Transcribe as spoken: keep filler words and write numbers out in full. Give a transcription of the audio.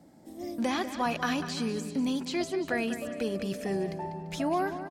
That's why I choose Nature's Embrace baby food. Pure,